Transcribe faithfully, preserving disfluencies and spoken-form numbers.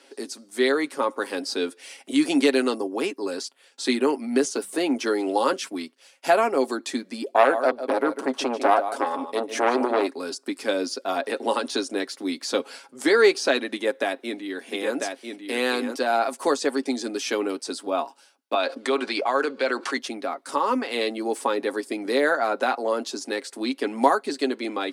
It's very comprehensive. You can get in on the wait list so you don't miss a thing during launch week. Head on over to the art of better preaching dot com and join the wait list because uh, it launches next week. So very excited to get that into your hands. That into your and, hands. Uh, of course, everything's in the show notes as well. But go to the art of better preaching dot com and you will find everything there. Uh, that launches next week. And Mark is going to be my